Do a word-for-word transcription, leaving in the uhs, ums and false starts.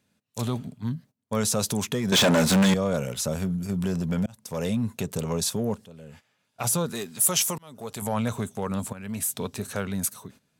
Och då, mm. Var det så här stor steg du kände, så nu gör jag det? Så här, hur, hur blev det bemött? Var det enkelt eller var det svårt? Eller? Alltså, det, först får man gå till vanliga sjukvården och få en remiss då till Karolinska sjuk,